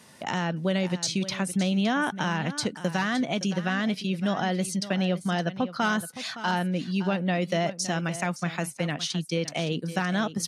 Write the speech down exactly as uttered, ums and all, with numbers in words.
Um, went over to Tasmania. I uh, took the van, Eddie the van. If you've not uh, listened to any of my other podcasts, um, you won't know that uh, myself and my husband actually did a van up as